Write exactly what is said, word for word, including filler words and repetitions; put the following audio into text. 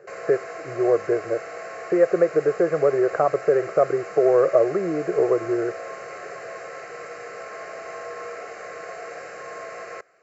fits your business. So you have to make the decision whether you're compensating somebody for a lead or whether you're